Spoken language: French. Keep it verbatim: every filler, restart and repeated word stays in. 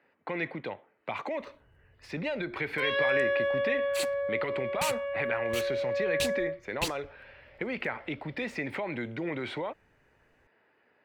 qu'en écoutant. Par contre, c'est bien de préférer parler qu'écouter, mais quand on parle, eh ben on veut se sentir écouté, c'est normal. Et oui, car écouter, c'est une forme de don de soi.